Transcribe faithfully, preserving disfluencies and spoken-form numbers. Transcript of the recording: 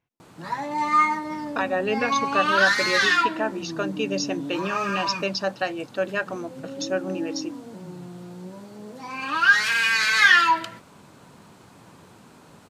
Paralelo a su carrera periodística, Visconti desempeñó una extensa trayectoria como profesor universitario.